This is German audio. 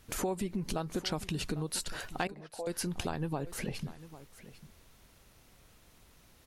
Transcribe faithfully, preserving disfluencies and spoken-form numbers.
vorwiegend landwirtschaftlich genutzt, eingestreut sind kleine Waldflächen.